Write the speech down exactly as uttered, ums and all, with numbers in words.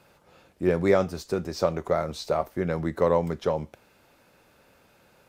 You know, we understood this underground stuff. You know, we got on with John